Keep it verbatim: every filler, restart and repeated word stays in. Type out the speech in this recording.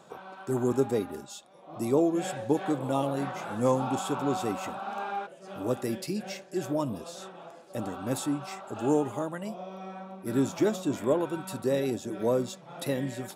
There were the Vedas, the oldest book of knowledge known to civilization. What they teach is oneness, and their message of world harmony, it is just as relevant today as it was tens of